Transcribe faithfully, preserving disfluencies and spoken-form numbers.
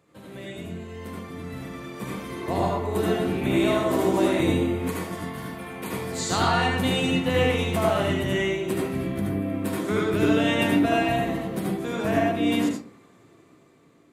Walk with me all the way, beside me day by day, for good and bad, through happiness.